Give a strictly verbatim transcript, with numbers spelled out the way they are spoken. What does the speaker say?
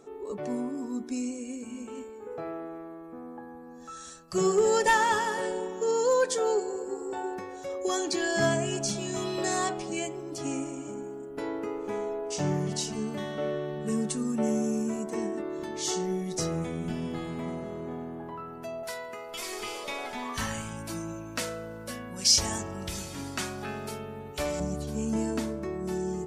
我不变。孤单无助，望着爱情那片天，只求留住你的世界。爱你，我想你，一天又